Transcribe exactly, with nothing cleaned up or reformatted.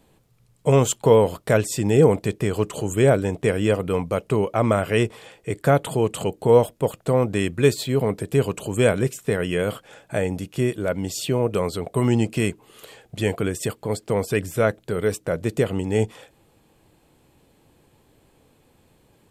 Onze corps calcinés ont été retrouvés à l'intérieur d'un bateau amarré et quatre autres corps portant des blessures ont été retrouvés à l'extérieur, a indiqué la mission dans un communiqué. Bien que les circonstances exactes restent à déterminer,